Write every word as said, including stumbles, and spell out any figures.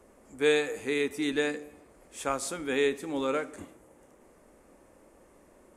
ve heyetiyle, şahsım ve heyetim olarak